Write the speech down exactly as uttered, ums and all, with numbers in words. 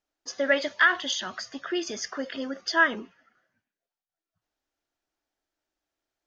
The rate of aftershocks decreases quickly with time.